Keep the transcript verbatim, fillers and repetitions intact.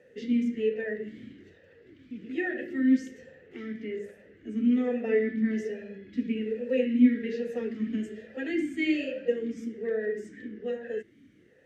newspaper. You're the first artist as a non-binary person to be win the Eurovision Song Contest. When I say those words, what does